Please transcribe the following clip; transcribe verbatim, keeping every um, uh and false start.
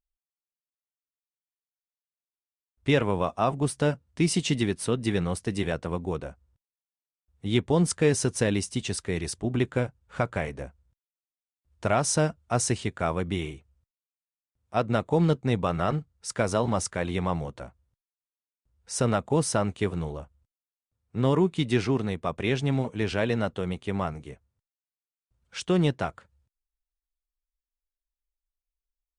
первого августа тысяча девятьсот девяносто девятого года. Японская социалистическая республика, Хоккайдо. Трасса Асахикава-Бэй. «Однокомнатный банан», — сказал москаль Ямамото. Санако-сан кивнула. Но руки дежурной по-прежнему лежали на томике манги. Что не так?